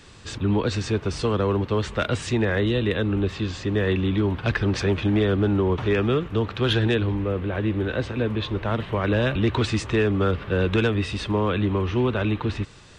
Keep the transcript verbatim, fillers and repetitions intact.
للمؤسسات الصغرى والمتوسطة الصناعية، لأن النسيج الصناعي اللي اليوم أكثر من تسعين بالمئة منه بي ام او، دونك توجهنا لهم بالعديد من الأسئلة باش نتعرفوا على ليكوسيستيم دو لانفستيسمون اللي موجود، على ليكوسيستيم